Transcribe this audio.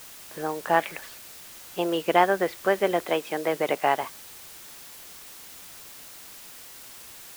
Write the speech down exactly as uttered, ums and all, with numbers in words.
don Carlos, emigrado después de la traición de Vergara.